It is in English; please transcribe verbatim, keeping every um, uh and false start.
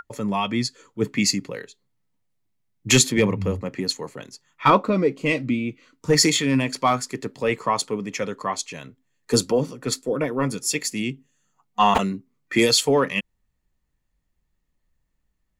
in lobbies with P C players just to be able to play with my P S four friends. How come it can't be PlayStation and Xbox get to play crossplay with each other cross-gen? Because both because Fortnite runs at sixty on P S four and